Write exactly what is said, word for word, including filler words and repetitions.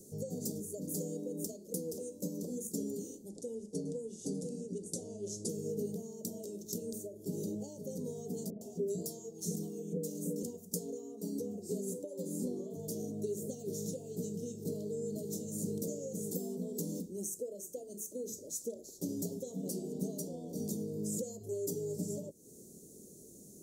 Должен зацепиться кролик в кустах, но только позже ты ведь знаешь, тиры на моих джинсах. Это мода, ты ловишь мои песни на втором аккорде с полуслова. Ты ставишь чайник и к полуночи сильнее стонут. Мне скоро станет скучно, что ж, потом поигнорю. Все пройдет, все